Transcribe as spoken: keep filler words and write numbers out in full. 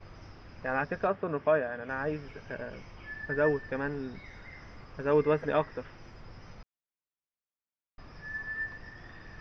يعني على كده اصلا رفيع، يعني انا عايز آه، ازود كمان، ازود وزني اكتر.